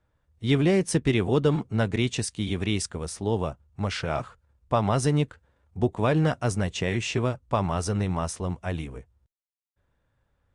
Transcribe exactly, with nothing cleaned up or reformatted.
является переводом на греческий еврейского слова «машиах» – «помазанник», буквально означающего «помазанный маслом оливы».